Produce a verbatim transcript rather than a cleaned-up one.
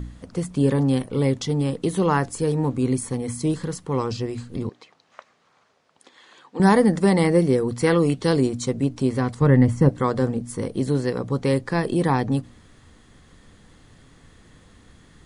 testiranje, lečenje, izolacija i mobilisanje svih raspoloživih ljudi. U naredne dve nedelje u cijeloj Italiji će biti zatvorene sve prodavnice, izuzev apoteka i radnji